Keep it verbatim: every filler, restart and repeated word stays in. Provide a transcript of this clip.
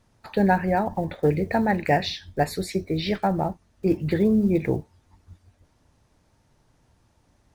Partenariat entre l'État malgache, la société Jirama et GreenYellow.